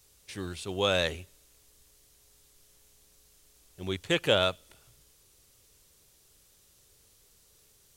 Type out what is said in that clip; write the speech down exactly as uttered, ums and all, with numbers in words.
away. And we pick up